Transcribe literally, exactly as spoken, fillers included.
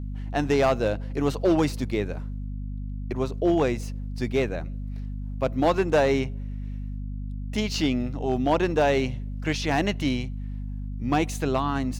and the other. It was always together. It was always together. But modern day teaching or modern day Christianity makes the lines